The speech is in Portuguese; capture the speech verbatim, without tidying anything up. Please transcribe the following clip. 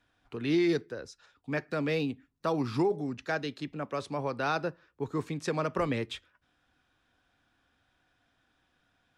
Tolitas, como é que também está o jogo de cada equipe na próxima rodada, porque o fim de semana promete.